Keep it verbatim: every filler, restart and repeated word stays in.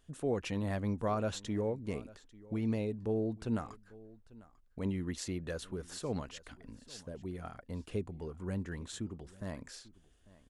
Fortune having brought us to your gate, we made bold to knock. When you received us with so much kindness that we are incapable of rendering suitable thanks,